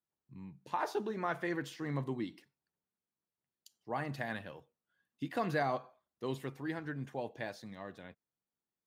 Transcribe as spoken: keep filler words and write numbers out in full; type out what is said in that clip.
possibly my favorite stream of the week, Ryan Tannehill. He comes out, those for three hundred twelve passing yards, and I